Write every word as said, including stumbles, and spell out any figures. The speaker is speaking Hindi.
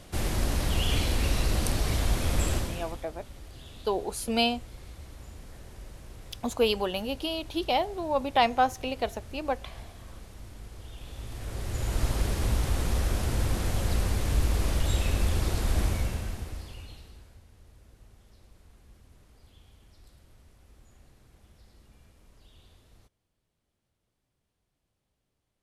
या व्हाटएवर, तो उसमें उसको ये बोलेंगे कि ठीक है तो अभी टाइम पास के लिए कर सकती है, बट